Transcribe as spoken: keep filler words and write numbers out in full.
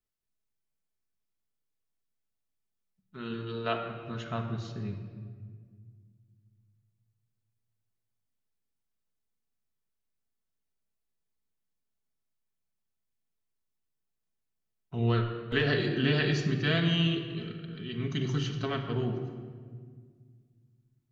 لا مش حرف السين. هو ليها ليها اسم تاني، آه، ممكن يخش في ثمان حروف.